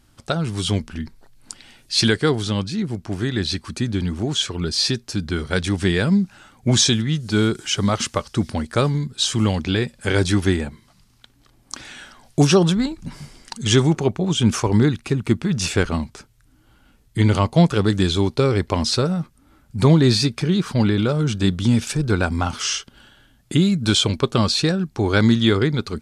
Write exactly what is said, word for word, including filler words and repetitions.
vous ont plu. Si le cœur vous en dit, vous pouvez les écouter de nouveau sur le site de Radio V M ou celui de je marche partout point com sous l'onglet Radio V M. Aujourd'hui, je vous propose une formule quelque peu différente. Une rencontre avec des auteurs et penseurs dont les écrits font l'éloge des bienfaits de la marche et de son potentiel pour améliorer notre